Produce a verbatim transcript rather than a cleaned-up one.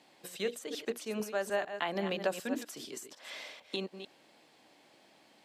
vierzig bzw. ein Meter fünfzig ist. In